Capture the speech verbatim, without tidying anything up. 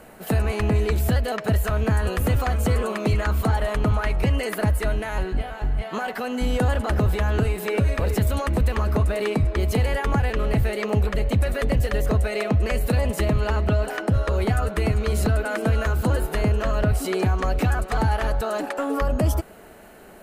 Femei nu-i lipsă de personal, se face lumină afară, nu mai gândesc rațional. Marcon Dior, Bacovian, Louis V, orice sumă putem acoperi. E cererea mare, nu ne ferim, un grup de tipe, vedem ce descoperim. Ne strângem la bloc, o iau de mijloc. La noi n-a fost de noroc și am acaparat tot. Îmi vorbește